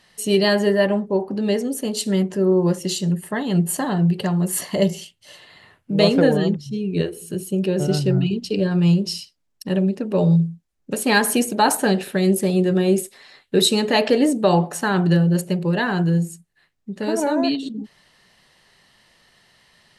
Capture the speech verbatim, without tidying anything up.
Siri, às vezes, era um pouco do mesmo sentimento assistindo Friends, sabe? Que é uma série bem Nossa, eu das amo. antigas, assim, que eu assistia Aham. bem antigamente. Era muito bom. Assim, assisto bastante Friends ainda, mas eu tinha até aqueles box, sabe, da- das temporadas. Então eu sabia. Caraca.